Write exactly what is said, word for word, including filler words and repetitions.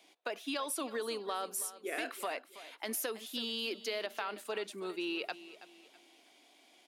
but he also really loves yeah. Bigfoot. And so he did a found footage movie